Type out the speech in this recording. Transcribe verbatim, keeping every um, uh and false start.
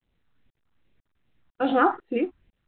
Ajá, sí.